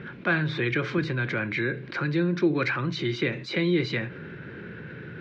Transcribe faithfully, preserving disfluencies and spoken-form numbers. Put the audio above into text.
伴随着父亲的转职，曾经住过长崎县、千叶县。